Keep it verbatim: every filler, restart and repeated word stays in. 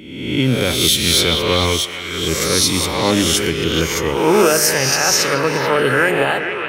She says, well, the Tracy's highly respected lecturer. Oh, that's fantastic. I'm looking forward to hearing that.